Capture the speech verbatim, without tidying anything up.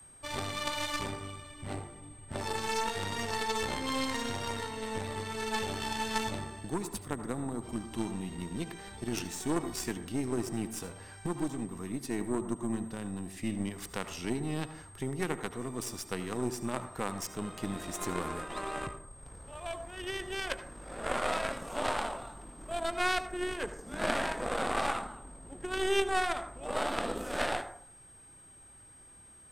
Гость программы «Культурный дневник» – режиссер Сергей Лазница. Мы будем говорить о его документальном фильме «Вторжение», премьера которого состоялась на Каннском кинофестивале. Слава Украине! Слава нації! Україна!